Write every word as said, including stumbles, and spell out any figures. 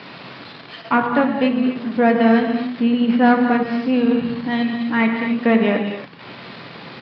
After Big Brother, Lisa pursued an acting career.